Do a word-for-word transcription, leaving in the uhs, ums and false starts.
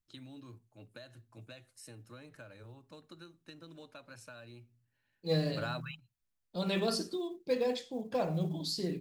Que mundo completo, complexo que você entrou, hein, cara? Eu tô, tô tentando voltar pra essa área, hein? É, Brabo, hein? é um negócio é tu pegar, tipo, cara, meu conselho,